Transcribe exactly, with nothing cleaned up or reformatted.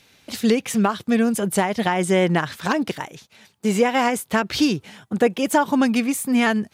Netflix macht mit uns eine Zeitreise nach Frankreich. Die Serie heißt Tapis und da geht es auch um einen gewissen Herrn